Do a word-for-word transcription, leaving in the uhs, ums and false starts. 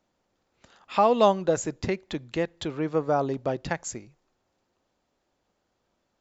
How long does it take to get to River Valley by taxi?